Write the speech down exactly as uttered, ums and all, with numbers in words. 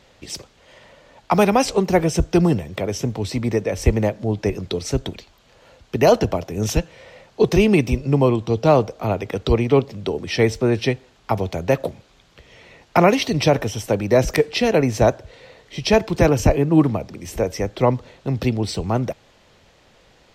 A mai rămas o întreagă săptămână în care sunt posibile de asemenea multe întorsături. Pe de altă parte însă, o treime din numărul total al alegătorilor din două mii șaisprezece a votat de acum. Analiștii încearcă să stabilească ce a realizat și ce ar putea lăsa în urmă administrația Trump în primul său mandat.